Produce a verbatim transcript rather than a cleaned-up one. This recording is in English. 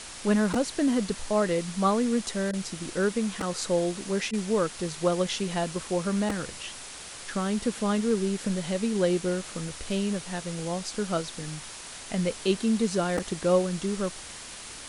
When her husband had departed, Molly returned to the Irving household where she worked as well as she had before her marriage, trying to find relief in the heavy labor from the pain of having lost her husband and the aching desire to go and do her